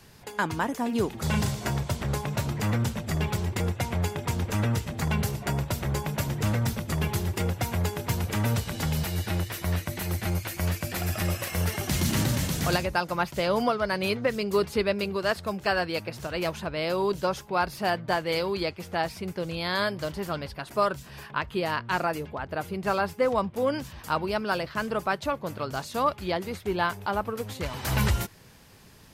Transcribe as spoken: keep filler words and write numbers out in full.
amb Marc Galluc. Hola, què tal, com esteu? Molt bona nit, benvinguts i benvingudes com cada dia a aquesta hora, ja ho sabeu, dos quarts de deu i aquesta sintonia doncs és el Més que Esport, aquí a, a Ràdio quatre. Fins a les deu en punt, avui amb l'Alejandro Pacho al control de so i el Lluís Vilà a la producció.